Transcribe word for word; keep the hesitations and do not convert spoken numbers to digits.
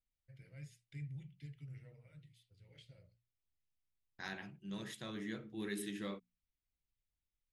Mas tem muito tempo que eu não jogo nada disso, mas eu gostava. Cara, nostalgia pura esse jogo.